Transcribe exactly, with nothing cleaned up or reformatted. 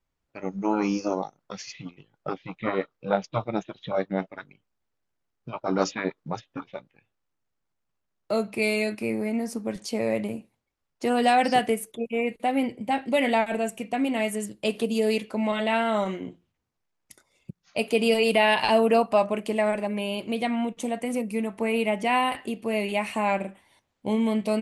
pero no he ido a, a Sicilia. Así que las dos van a ser ciudades nuevas para mí, lo cual lo hace más interesante. Ok, ok, bueno, súper chévere. Yo la Sí, verdad es que también, ta- bueno, la verdad es que también a veces he querido ir como a la, um, he querido ir a, a Europa porque la verdad me, me llama mucho la atención que uno puede ir allá y puede viajar un montón